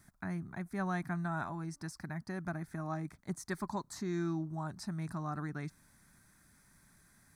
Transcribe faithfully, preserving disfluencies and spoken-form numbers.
I, I feel like I'm not always disconnected, but I feel like it's difficult to want to make a lot of relationships.